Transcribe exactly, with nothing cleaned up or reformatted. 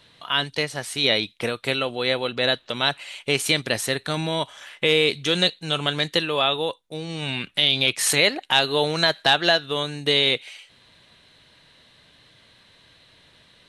antes hacía y creo que lo voy a volver a tomar es siempre hacer como eh, yo ne- normalmente lo hago un en Excel, hago una tabla donde